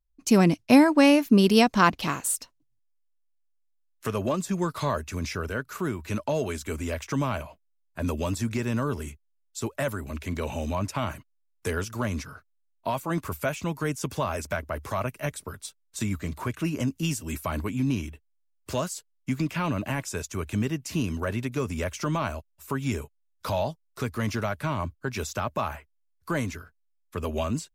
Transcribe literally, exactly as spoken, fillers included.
to an Airwave Media Podcast. For the ones who work hard to ensure their crew can always go the extra mile, and the ones who get in early so everyone can go home on time, there's Grainger, offering professional-grade supplies backed by product experts so you can quickly and easily find what you need. Plus, you can count on access to a committed team ready to go the extra mile for you. Call, click Grainger dot com, or just stop by. Grainger, for the ones